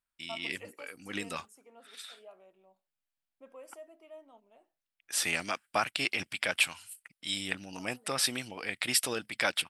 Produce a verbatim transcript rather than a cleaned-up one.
Ah, y es pues este muy sí lindo. que, sí que nos gustaría verlo. ¿Me puedes repetir el nombre? Se llama Parque El Picacho y el monumento Vale. asimismo, el Cristo del Picacho.